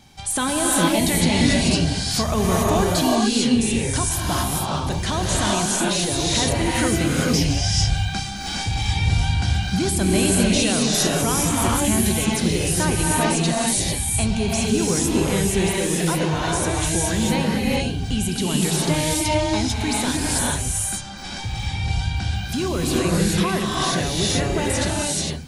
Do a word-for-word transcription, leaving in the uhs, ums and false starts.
Science and entertainment. For over fourteen years, Kopfball, the cult science show, has been proving it. This amazing show surprises its candidates with exciting questions and gives viewers the answers they would otherwise search for in vain. Easy to understand and precise. Viewers rate part of the show with their questions.